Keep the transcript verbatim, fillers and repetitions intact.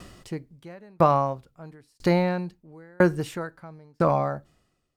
to get involved, understand where the shortcomings are,